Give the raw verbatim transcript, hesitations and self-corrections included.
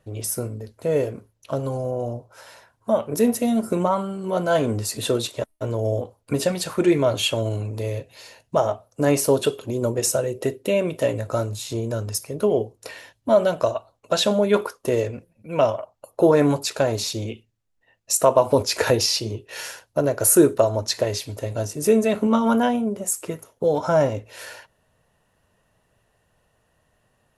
に住んでて、あの、まあ、全然不満はないんですけど、正直、あの、めちゃめちゃ古いマンションで、まあ、内装ちょっとリノベされてて、みたいな感じなんですけど、まあ、なんか、場所も良くて、まあ、公園も近いし、スタバも近いし、まあ、なんかスーパーも近いし、みたいな感じで、全然不満はないんですけど、はい。